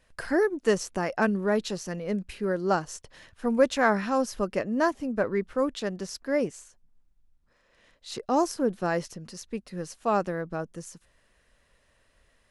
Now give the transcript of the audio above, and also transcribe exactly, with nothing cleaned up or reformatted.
Curb this thy unrighteous and impure lust, from which our house will get nothing but reproach and disgrace." She also advised him to speak to his father about this.